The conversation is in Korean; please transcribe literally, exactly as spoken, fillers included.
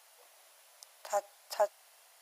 자, 자,